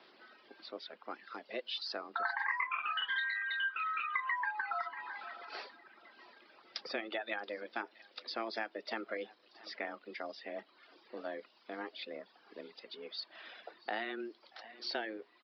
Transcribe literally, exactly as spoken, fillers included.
It's also quite high pitched, so I'll just so you get the idea with that. So I also have the temporary scale controls here, although they're actually of limited use. Um, so